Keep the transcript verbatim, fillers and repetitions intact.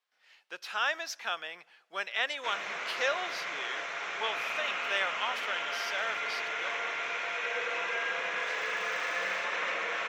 The time is coming when anyone who kills you will think they are offering a service to God.